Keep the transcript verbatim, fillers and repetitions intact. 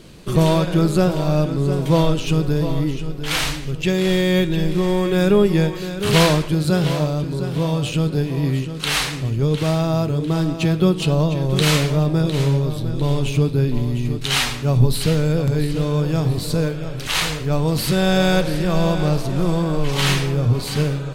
خاک و زم وا شده ای تو که نگونه روی خاک و زم وا شده ای آیا بر من که دوچار غم عظما شده ای یا حسین یا حسین یا حسین یا مظلوم یا حسین